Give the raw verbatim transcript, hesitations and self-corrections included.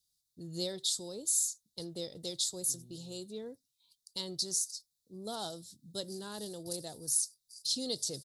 their choice and their, their choice of behavior, and just love, but not in a way that was punitive